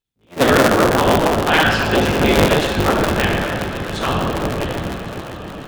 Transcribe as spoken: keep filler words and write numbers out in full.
Neither are all the plants designated as carbon nanotubes on the